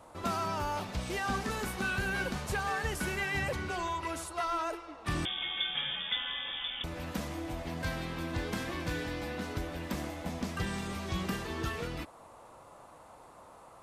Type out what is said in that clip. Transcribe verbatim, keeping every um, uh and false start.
Yalnızlığın çaresini bulmuşlar.